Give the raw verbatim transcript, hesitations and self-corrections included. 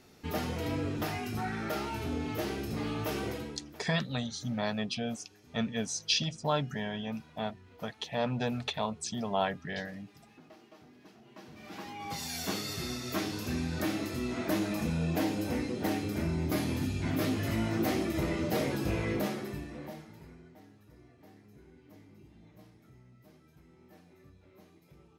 Currently he manages and is Chief Librarian at the Camden County Library.